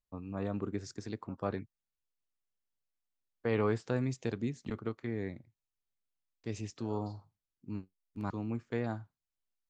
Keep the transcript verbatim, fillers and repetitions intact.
No, no hay hamburguesas que se le comparen. Pero esta de míster Beast, yo creo que, que sí estuvo, mm, ma- estuvo muy fea.